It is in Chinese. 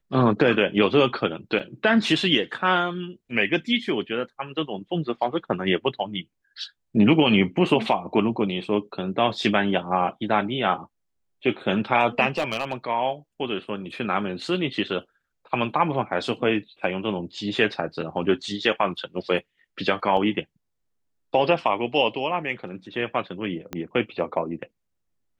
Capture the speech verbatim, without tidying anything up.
嗯，对对，有这个可能，对，但其实也看每个地区，我觉得他们这种种植方式可能也不同。你你如果你不说法国，如果你说可能到西班牙啊、意大利啊，就可能它单价没那么高，或者说你去南美智利，其实他们大部分还是会采用这种机械材质，然后就机械化的程度会比较高一点。包括在法国波尔多那边，可能机械化程度也也会比较高一点。